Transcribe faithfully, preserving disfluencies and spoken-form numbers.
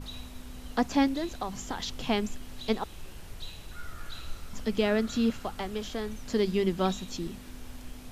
Attendance of such camps and a guarantee for admission to the university.